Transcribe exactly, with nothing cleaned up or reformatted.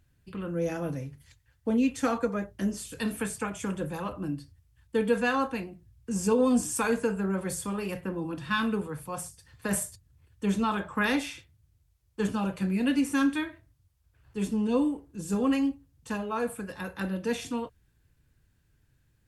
people in reality. When you talk about in- infrastructural development, they're developing zones south of the River Swilly at the moment, hand over fist. fist. There's not a creche, there's not a community centre, there's no zoning to allow for the, an additional